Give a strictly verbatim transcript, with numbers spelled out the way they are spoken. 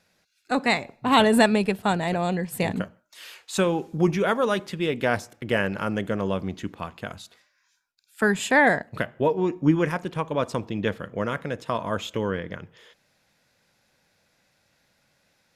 Okay. How does that make it fun? I don't understand. Okay. So would you ever like to be a guest again on the Gonna Love Me Too podcast? For sure. Okay. What would, we would have to talk about something different. We're not going to tell our story again.